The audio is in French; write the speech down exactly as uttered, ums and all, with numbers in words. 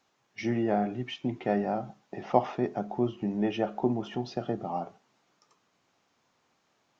Julia Lipnitskaïa est forfait à cause d'une légère commotion cérébrale.